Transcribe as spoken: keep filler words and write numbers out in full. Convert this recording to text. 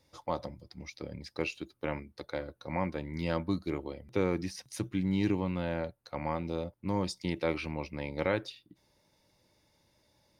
захватом, потому что они скажут, что это прям такая команда необыгрываемая. Это дисциплинированная команда, но с ней также можно играть.